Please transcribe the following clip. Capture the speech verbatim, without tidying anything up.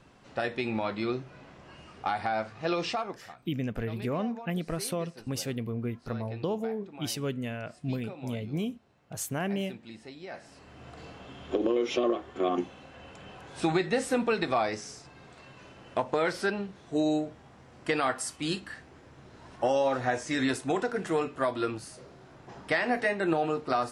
typing module, I have Hello Shah Rukh Khan. Именно про регион, а не про сорт. Мы сегодня будем говорить про Молдову, и сегодня мы не одни, а с нами Hello Shah Rukh Khan. So with this simple device, a person who cannot speak or has serious motor control problems can attend a normal class